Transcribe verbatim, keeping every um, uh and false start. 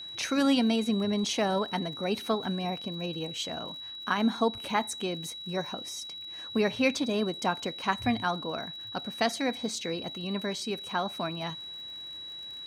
Truly Amazing Women Show and the Grateful American Radio Show. I'm Hope Katz-Gibbs, your host. We are here today with Doctor Catherine Algor, a professor of history at the University of California